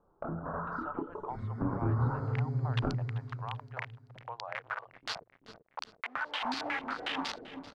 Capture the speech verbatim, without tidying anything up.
The settlement also provides that no party admits wrongdoing or liability.